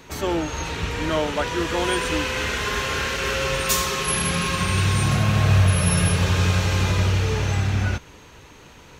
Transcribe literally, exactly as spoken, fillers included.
So, you know, like you were going into,